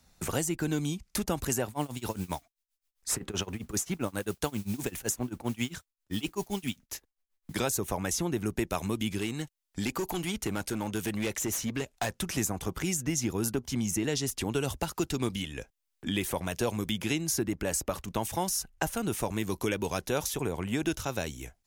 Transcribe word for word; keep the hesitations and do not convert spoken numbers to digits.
Vraies économies tout en préservant l'environnement. C'est aujourd'hui possible en adoptant une nouvelle façon de conduire, l'éco-conduite. Grâce aux formations développées par MobiGreen, l'éco-conduite est maintenant devenue accessible à toutes les entreprises désireuses d'optimiser la gestion de leur parc automobile. Les formateurs MobiGreen se déplacent partout en France afin de former vos collaborateurs sur leur lieu de travail.